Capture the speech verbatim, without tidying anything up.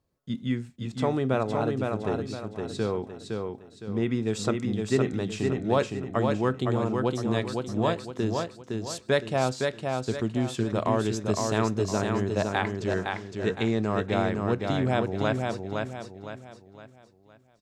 You've you've told me about a lot of different things. So so maybe there's something you didn't mention. What are you working on? What's next? What does the spec house, the producer, the artist, the sound designer, the actor, the A and R guy? What do you have left?